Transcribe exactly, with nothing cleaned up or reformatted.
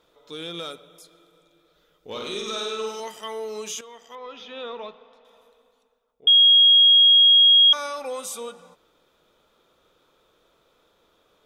عطلت وإذا الوحوش حشرت والنار سجرت